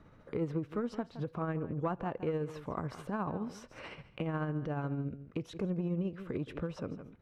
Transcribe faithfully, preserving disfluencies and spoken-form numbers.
is we first have to define what that is for ourselves, and um, it's going to be unique for each person.